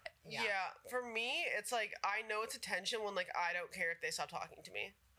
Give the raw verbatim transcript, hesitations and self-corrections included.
Yeah. yeah. For me, it's like, I know it's attention when, like, I don't care if they stop talking to me.